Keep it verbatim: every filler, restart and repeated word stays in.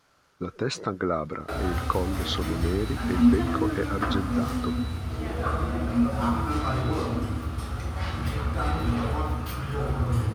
La testa glabra e il collo sono neri e il becco è argentato.